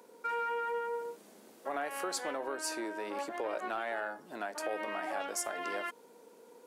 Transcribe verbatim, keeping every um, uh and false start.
When I first went over to the people at N I A R and I told them I had this idea,